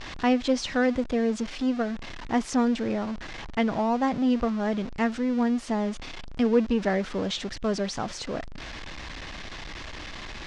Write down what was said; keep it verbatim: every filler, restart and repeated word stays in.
I have just heard that there is a fever at Sondrio, and all that neighborhood, and everyone says it would be very foolish to expose ourselves to it.